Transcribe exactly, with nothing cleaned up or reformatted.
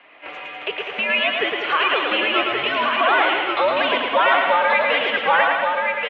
Experience the tidal wave of new fun only at Wildwater Adventure Park.